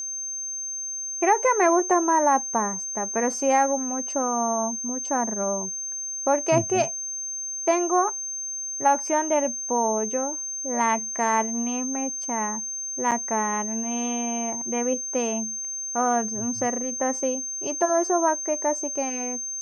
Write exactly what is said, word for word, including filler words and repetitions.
Creo que me gusta más la pasta, pero sí hago mucho, mucho arroz. Porque es Ujú. que tengo la opción del pollo, la carne mecha, la carne de bistec o un Ujú. cerrito así. Y todo eso va que casi que